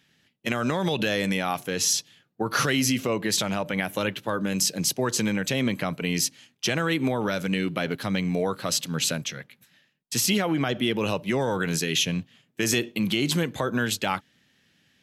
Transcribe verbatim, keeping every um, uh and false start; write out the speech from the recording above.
In our normal day in the office, we're crazy focused on helping athletic departments and sports and entertainment companies generate more revenue by becoming more customer-centric. To see how we might be able to help your organization, visit engagement partners dot com.